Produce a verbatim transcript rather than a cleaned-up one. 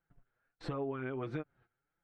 So when it was in